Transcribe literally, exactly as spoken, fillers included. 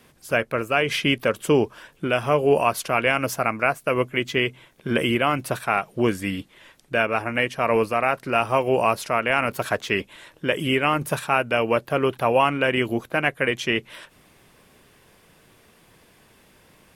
ځای پر ځای شي ترڅو له هغو استرالیانو سره مرسته وکړي چې له ایران څخه وځي. د بهرنی چارو وزارت له هغو استرالیانو څخه چې له ایران څخه د وټلو توان لري غوښتنه کړې چې